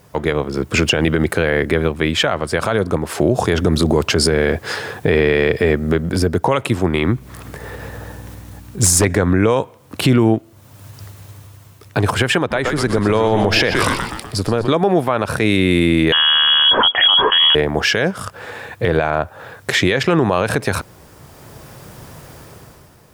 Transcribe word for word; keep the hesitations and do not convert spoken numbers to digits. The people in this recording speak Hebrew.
או גבר, וזה פשוט שאני במקרה גבר ואישה, אבל זה יכול להיות גם הפוך, יש גם זוגות שזה, זה בכל הכיוונים. זה גם לא, כאילו, אני חושב שמתישהו זה גם לא מושך. זאת אומרת, לא במובן הכי מושך, אלא כשיש לנו מערכת יח...